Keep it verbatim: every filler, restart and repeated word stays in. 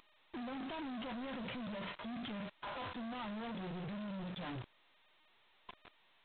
Il entame une carrière ecclésiastique appartenant à l'ordre des dominicains.